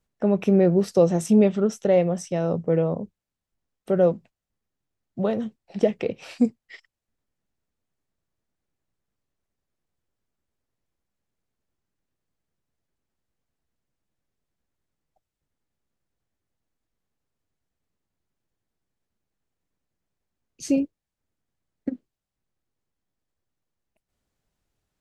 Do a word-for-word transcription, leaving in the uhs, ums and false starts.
como que me gustó, o sea, sí me frustré demasiado, pero, pero bueno, ya que. Sí,